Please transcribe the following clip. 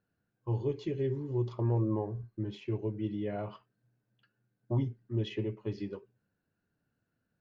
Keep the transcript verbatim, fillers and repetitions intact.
Retirez-vous votre amendement, monsieur Robiliard ? Oui, monsieur le président.